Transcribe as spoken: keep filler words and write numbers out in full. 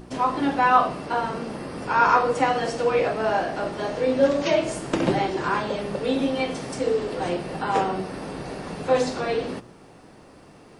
Talking about, um, I, I will tell the story of a of the Three Little Pigs, and I am reading it to like um, first grade